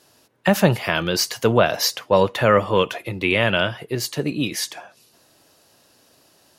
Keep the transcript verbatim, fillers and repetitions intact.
Effingham is to the west, while Terre Haute, Indiana is to the east.